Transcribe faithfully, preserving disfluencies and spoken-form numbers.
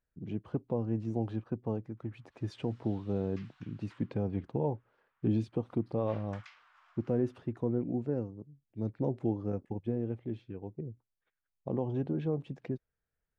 J'ai préparé, disons que j'ai préparé quelques petites questions pour euh, discuter avec toi. Et j'espère que tu as, que tu l'esprit quand même ouvert maintenant pour, euh, pour bien y réfléchir, ok? Alors, j'ai déjà une petite question.